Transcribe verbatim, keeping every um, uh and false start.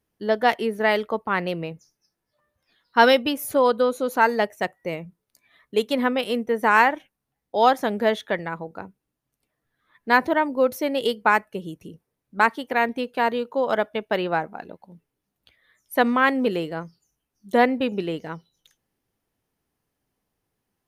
लगा इज़राइल को पाने में। हमें भी सौ दो सौ साल लग सकते हैं, लेकिन हमें इंतज़ार और संघर्ष करना होगा। नाथूराम गोडसे ने एक बात कही थी, बाकी क्रांतिकारियों को और अपने परिवार वालों को। सम्मान मिलेगा, धन भी मिलेगा,